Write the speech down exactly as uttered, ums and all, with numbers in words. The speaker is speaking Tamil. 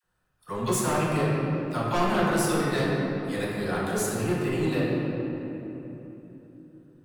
ரொம்ப சாரிங்க. தப்பான அட்ரஸ் சொல்லிட்டேன். எனக்கு அட்ரஸ் சரியா தெரியல.